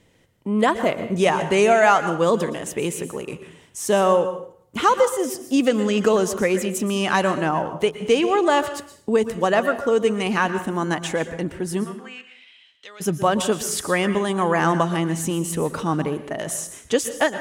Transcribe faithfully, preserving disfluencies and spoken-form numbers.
Nothing. Yeah, they are out in the wilderness, basically. So how this is even legal is crazy to me. I don't know. They, they were left with whatever clothing they had with them on that trip, and presumably there was a bunch of scrambling around behind the scenes to accommodate this. Just a,